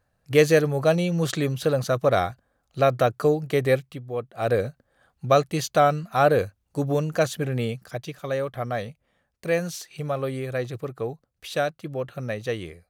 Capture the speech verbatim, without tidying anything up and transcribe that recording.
गेजेर मुगानि मुस्लिम सोलोंसाफोरा लाद्दाखखौ गेदेर तिब्बत आरो बाल्टिस्तान आरो गुबुन काश्मीरनि खाथिखालायाव थानाय ट्रेन्स-हिमालयी रायजोफोरखौ फिसा तिब्बत होननाय जायो।